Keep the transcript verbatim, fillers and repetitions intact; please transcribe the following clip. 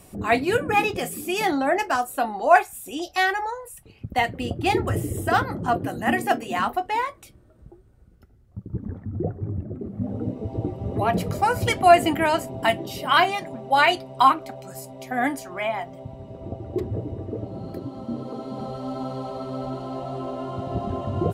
Are you ready to see and learn about some more sea animals that begin with some of the letters of the alphabet? Watch closely, boys and girls. A giant white octopus turns red.